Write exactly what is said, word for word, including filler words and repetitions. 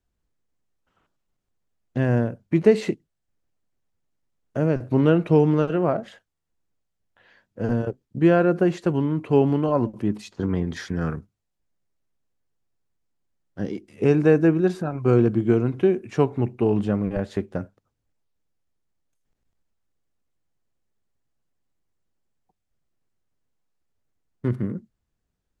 Ee, bir de şey, evet bunların tohumları var. Ee, bir arada işte bunun tohumunu alıp yetiştirmeyi düşünüyorum. Yani elde edebilirsem böyle bir görüntü çok mutlu olacağım gerçekten. Hı hı.